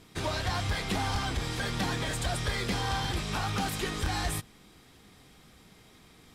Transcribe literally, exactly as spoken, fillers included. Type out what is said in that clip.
What I've become, the nightmare's just begun. I must confess.